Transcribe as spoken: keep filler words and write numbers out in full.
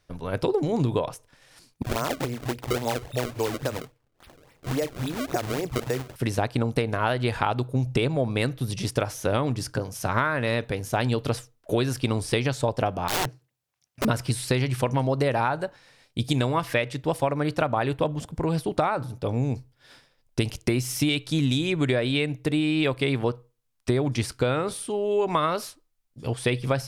Não é todo mundo gosta. Mas a gente tem que ter um autocontrole também. E aqui também, tem que frisar que não tem nada de errado com ter momentos de distração, descansar, né? Pensar em outras coisas que não seja só trabalho, mas que isso seja de forma moderada e que não afete tua forma de trabalho e tua busca por resultados. Então, tem que ter esse equilíbrio aí entre, ok, vou ter o descanso, mas eu sei que vai